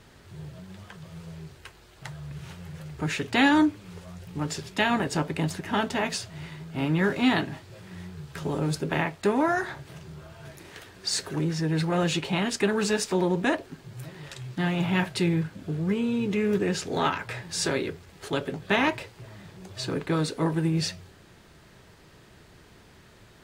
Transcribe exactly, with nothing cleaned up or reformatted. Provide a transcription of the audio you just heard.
Push it down. Once it's down, it's up against the contacts, and you're in. Close the back door. Squeeze it as well as you can. It's going to resist a little bit. Now you have to redo this lock. So you flip it back so it goes over these